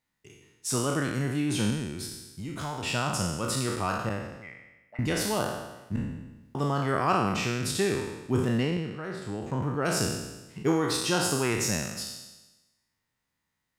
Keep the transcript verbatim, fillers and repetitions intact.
Celebrity interviews or news, you call the shots on what's in your podcast. And guess what? Call them on your auto insurance too, with the name and price tool from Progressive. It works just the way it sounds.